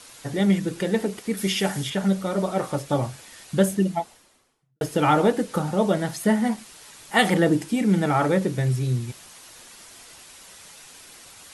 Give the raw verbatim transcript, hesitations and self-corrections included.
هتلاقيها مش بتكلفك كتير في الشحن، الشحن الكهرباء ارخص طبعا. بس الع... بس العربيات الكهرباء نفسها اغلى بكتير من العربيات البنزين.